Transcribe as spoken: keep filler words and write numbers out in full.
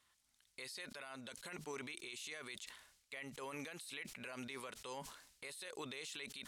ਇਸੇ ਤਰ੍ਹਾਂ ਦੱਖਣ ਪੂਰਬੀ ਏਸ਼ੀਆ ਵਿੱਚ ਕੈਂਟੋਨਗਨ ਸਲਿਟ ਡਰਮ ਦੀ ਵਰਤੋਂ ਇਸੇ ਉਦੇਸ਼ ਲਈ ਕੀਤੀ